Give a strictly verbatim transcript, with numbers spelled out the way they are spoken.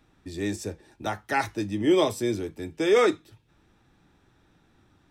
vigência da Carta de mil novecentos e oitenta e oito.